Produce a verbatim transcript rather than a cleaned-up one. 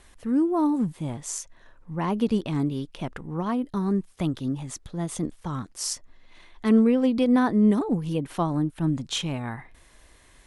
Through all this, Raggedy Andy kept right on thinking his pleasant thoughts, and really did not know he had fallen from the chair.